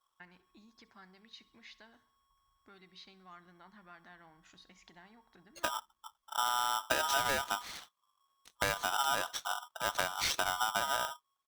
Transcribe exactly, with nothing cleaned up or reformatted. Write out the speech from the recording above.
Yani iyi ki pandemi çıkmış da böyle bir şeyin varlığından haberdar olmuşuz. Eskiden yoktu değil mi? Evet, evet.